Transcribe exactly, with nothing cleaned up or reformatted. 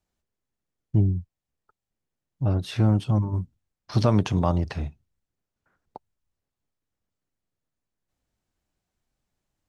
음, 아, 지금 좀 부담이 좀 많이 돼.